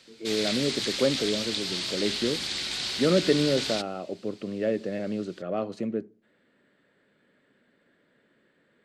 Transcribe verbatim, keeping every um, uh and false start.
el amigo que te cuento, digamos, es desde el colegio. Yo no he tenido esa oportunidad de tener amigos de trabajo, siempre